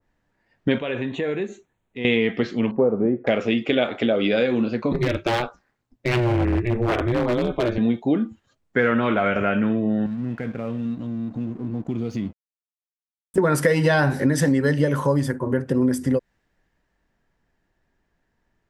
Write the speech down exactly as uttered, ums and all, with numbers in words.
Me parecen chéveres, eh, pues uno poder dedicarse y que la, que la vida de uno se convierta en, en jugar videojuegos me parece muy cool, pero no, la verdad no, nunca he entrado a un, un, un concurso así. Sí, bueno, es que ahí ya, en ese nivel ya el hobby se convierte en un estilo.